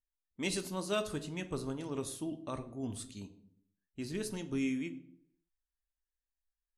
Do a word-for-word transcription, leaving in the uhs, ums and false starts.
Месяц назад Фатиме позвонил Расул Аргунский, известный боевик